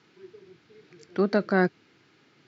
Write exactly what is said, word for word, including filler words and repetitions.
кто такая